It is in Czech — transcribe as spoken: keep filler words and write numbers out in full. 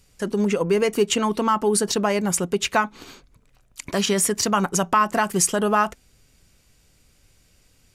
se to může objevit, většinou to má pouze třeba jedna slepička, takže si třeba zapátrat, vysledovat.